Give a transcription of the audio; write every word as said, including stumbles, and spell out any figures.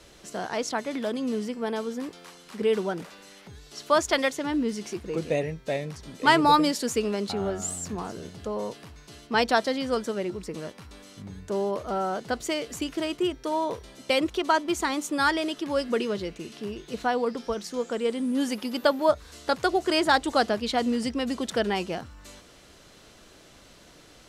So I started learning music when I was in grade one. First standard से मैं music सीख रही थी. Parent, parents. My mom used to sing when she ah. was small. तो my चाचा जी is also very good singer. hmm. तो uh, तब से सीख रही थी. तो टेंथ के बाद भी साइंस ना लेने की वो एक बड़ी वजह थी कि if I were to pursue a career in music, क्योंकि तब वो तब तक वो क्रेज आ चुका था कि शायद म्यूजिक में भी कुछ करना है क्या.